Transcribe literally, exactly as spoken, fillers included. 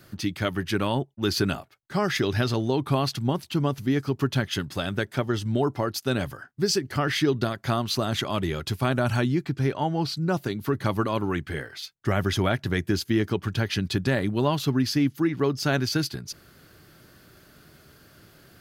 Warranty coverage at all? Listen up. CarShield has a low-cost month-to-month vehicle protection plan that covers more parts than ever. Visit carshield.com slash audio to find out how you could pay almost nothing for covered auto repairs. Drivers who activate this vehicle protection today will also receive free roadside assistance.